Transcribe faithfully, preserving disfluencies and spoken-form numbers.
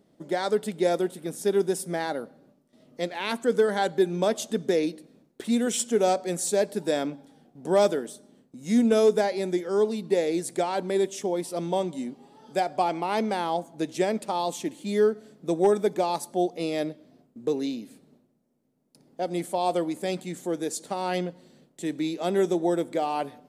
gathered together to consider this matter. And after there had been much debate, Peter stood up and said to them, "Brothers, you know that in the early days God made a choice among you, that by my mouth the Gentiles should hear the word of the gospel and believe." Heavenly Father, we thank you for this time to be under the word of God.